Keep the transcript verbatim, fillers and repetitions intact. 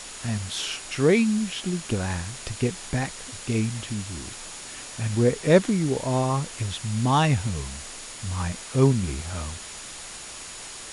I am strangely glad to get back again to you, and wherever you are is my home, my only home.